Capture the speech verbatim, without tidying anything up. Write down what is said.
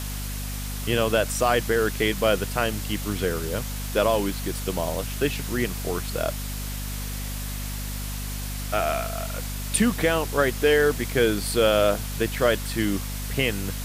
you know, that side barricade by the timekeeper's area. That always gets demolished. They should reinforce that. Uh, two count right there because uh, they tried to pin